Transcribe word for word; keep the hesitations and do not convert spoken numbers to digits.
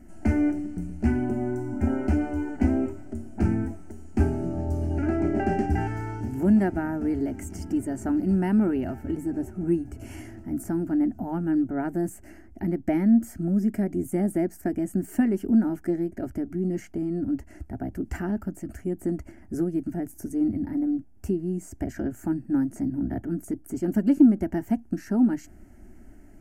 Wunderbar relaxed, dieser Song In Memory of Elizabeth Reed. Ein Song von den Allman Brothers, eine Band, Musiker, die sehr selbstvergessen, völlig unaufgeregt auf der Bühne stehen und dabei total konzentriert sind, so jedenfalls zu sehen in einem T V-Special von neunzehnhundertsiebzig. Und verglichen mit der perfekten Showmaschine